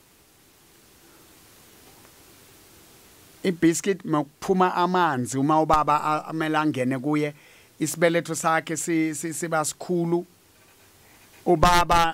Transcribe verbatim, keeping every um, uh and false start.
ibiscuit makuphuma amanzi uma ubaba amela ngene kuye isibeletho sakhe siba sikhulu ubaba